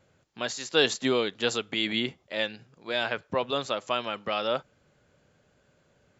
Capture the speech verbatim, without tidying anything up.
My sister is still just a baby, and when I have problems, I find my brother.